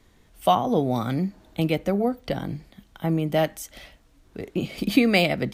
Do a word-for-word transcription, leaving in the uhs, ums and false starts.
follow one and get their work done. I mean, that's, you may have a